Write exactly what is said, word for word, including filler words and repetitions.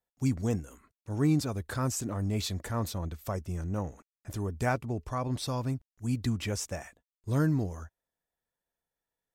we win them. Marines are the constant our nation counts on to fight the unknown. And through adaptable problem solving, we do just that. Learn more